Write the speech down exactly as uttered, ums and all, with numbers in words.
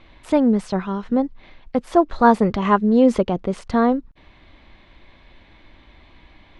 Sing, Mister Hoffman. It's so pleasant to have music at this time.